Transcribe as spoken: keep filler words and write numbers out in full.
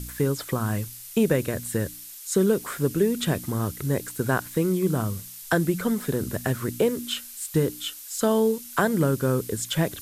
feels fly. eBay gets it. So look for the blue check mark next to that thing you love and be confident that every inch, stitch, sole, and logo is checked